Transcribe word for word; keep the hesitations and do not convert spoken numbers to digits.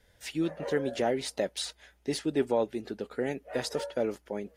Few intermediary steps, this would evolve into the current best of twelve point